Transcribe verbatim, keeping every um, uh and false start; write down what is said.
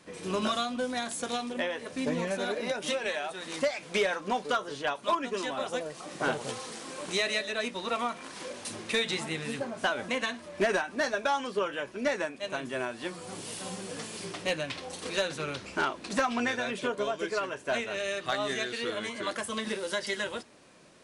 Numalandırma ya sırlandırma evet. Yapayım mı yoksa? Yok şöyle ya. Tek bir yer nokta atışı yap. on iki numara. Yaparsak diğer yerlere ayıp olur ama köyceğiz diyebilirim. Tabii. Neden? Neden? Neden? Ben onu soracaktım. Neden? Neden Caner'cim? Neden? Güzel bir soru. Ha, sen bu neden üç dört defa tekrarla istersen. Hayır, e, bazı yerleri hani makaslanabilir özel şeyler var.